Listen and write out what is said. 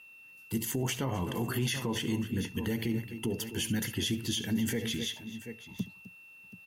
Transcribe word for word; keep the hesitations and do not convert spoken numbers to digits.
Dit voorstel houdt ook risico's in met bedekking tot besmettelijke ziektes en infecties.